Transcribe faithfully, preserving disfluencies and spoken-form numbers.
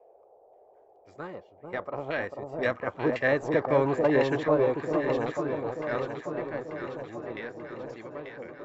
Знаешь, я поражаюсь, у тебя прям получается, как у настоящего человека.